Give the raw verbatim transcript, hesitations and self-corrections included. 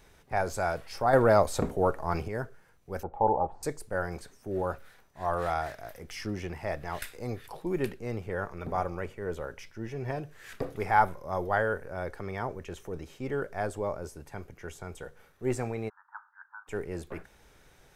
Has uh, tri-rail support on here with a total of six bearings for our uh, extrusion head. Now, included in here on the bottom right here is our extrusion head. We have a wire uh, coming out, which is for the heater as well as the temperature sensor. The reason we need the temperature sensor is because